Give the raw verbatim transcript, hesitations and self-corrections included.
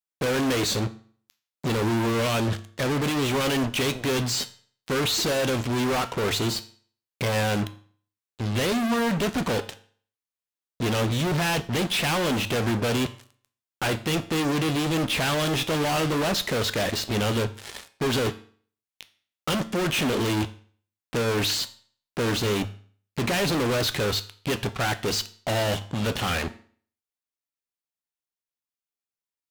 Aaron Mason. You know, we were on, everybody was running Jake Good's first set of We Rock courses, and they were difficult. You know, you had, they challenged everybody. I think they would have even challenged a lot of the West Coast guys. You know, the, there's a, unfortunately, there's, there's a, the guys on the West Coast get to practice all the time.